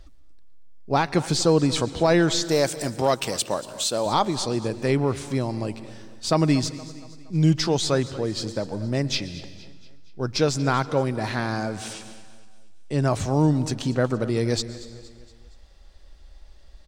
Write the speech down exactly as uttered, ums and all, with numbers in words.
Lack of facilities for players, staff, and broadcast partners. So obviously that they were feeling like some of these neutral site places that were mentioned were just not going to have enough room to keep everybody, I guess.